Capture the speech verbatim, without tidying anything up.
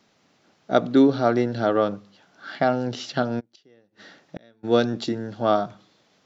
Abdul Halim Haron Hang Chang Chieh and Wen Jinhua